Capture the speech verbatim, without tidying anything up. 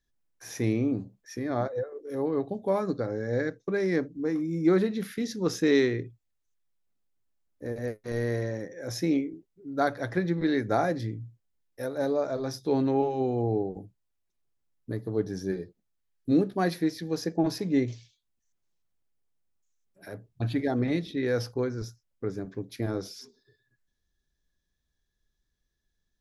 Sim, sim, ó, eu, eu, eu concordo, cara. É por aí. É- e hoje é difícil você, é, assim, dar a credibilidade, ela, ela, ela se tornou, como é que eu vou dizer? Muito mais difícil de você conseguir. Antigamente, as coisas, por exemplo, tinha as,